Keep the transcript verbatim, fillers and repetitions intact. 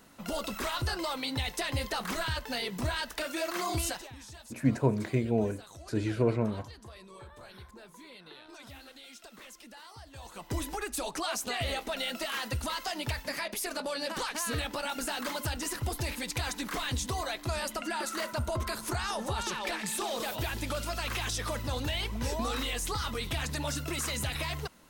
Буду правда, но меня тянет обратно, и братка вернулся. 剧透，你可以跟我仔细说说吗？ Пусть будет все классно, и оппоненты адекватно, не как на хайпе сердобольный плакс. Мне пора бы задуматься о дисках пустых, ведь каждый панч дурак. Но я оставляю след на попках фрау ваших, как Зорро. Я пятый год в этой каше, хоть ноунейм, но не слабый. Каждый может присесть за хайп.